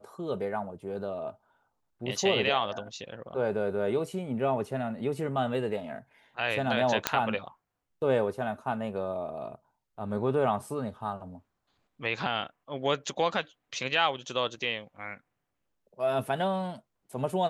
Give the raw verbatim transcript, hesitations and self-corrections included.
特别让我觉得不错的眼前一亮的东西是吧？对对对，尤其你知道我前两尤其是漫威的电影，哎，前两天我看不了。对，我前两天看那个啊，美国队长四》，你看了吗？没看，我只光看评价我就知道这电影，嗯，呃，反正怎么说